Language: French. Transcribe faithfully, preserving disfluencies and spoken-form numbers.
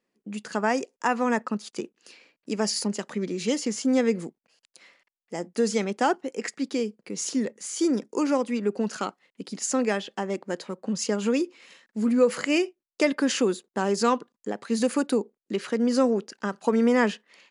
du travail avant la quantité. Il va se sentir privilégié s'il signe avec vous. La deuxième étape, expliquez que s'il signe aujourd'hui le contrat et qu'il s'engage avec votre conciergerie, vous lui offrez quelque chose. Par exemple, la prise de photo, les frais de mise en route, un premier ménage.